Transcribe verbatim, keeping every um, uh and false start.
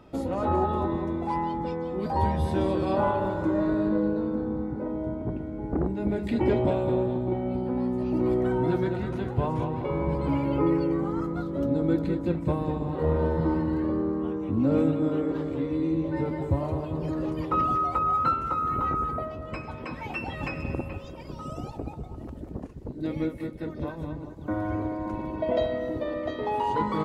Salon, où tu seras, ne me quitte pas, ne me quitte pas, ne me quitte pas, ne me quitte pas. Ne me quitte pas, je te